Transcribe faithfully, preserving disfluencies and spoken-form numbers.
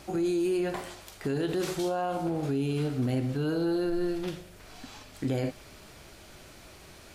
Mourir, que de voir mourir mes bœufs. Les